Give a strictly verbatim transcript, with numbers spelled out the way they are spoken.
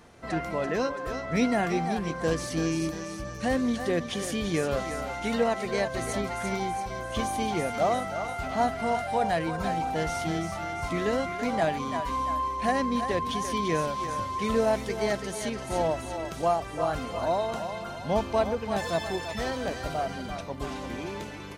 တူပေါ်လရင်းနာရီမီနီတစီဖမ်မီတာခီစီယကီလိုတကတစီခီခီစီယတော့ဟာခေါ်ခေါ်နာရီမီနီတစီဒီလခရီနာရီဖမ်မီတာခီစီယကီလိုတကတစီခေါ်ဝါဝါနော်မောပဒုကနာကဖုခဲလက်တဘာမီထဘူ